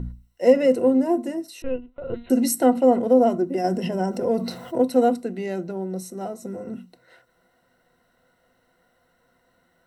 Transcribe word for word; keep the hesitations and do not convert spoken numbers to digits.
Evet, o nerede? Şu Sırbistan falan oralarda bir yerde herhalde. O, o tarafta bir yerde olması lazım onun.